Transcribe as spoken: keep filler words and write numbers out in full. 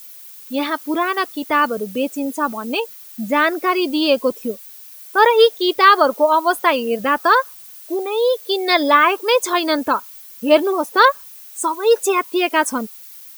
यहाँ पुराना किताबहरू बेचिन्छ भन्ने जानकारी दिएको थियो, तर यी किताबहरूको अवस्था हेर्दा त कुनै किन्न लायक नै छैनन् त। हेर्नुहोस् त, सबै च्यातिएका छन्।